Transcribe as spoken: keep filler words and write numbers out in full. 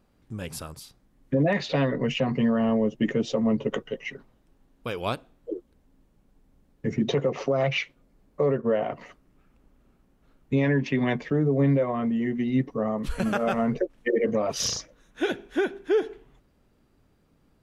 Makes sense. The next time it was jumping around was because someone took a picture. Wait, what? If you took a flash photograph, the energy went through the window on the U V EEPROM and got onto the data bus.